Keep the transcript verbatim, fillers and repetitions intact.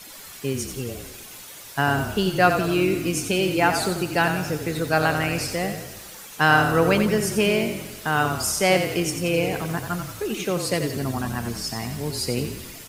is here. Uh, P W is here. Yasu Diganis, ελπίζω καλά να είστε. Um, Rawinda's here. Um, Seb is here. I'm, I'm pretty sure Seb is going to want to have his say. We'll see.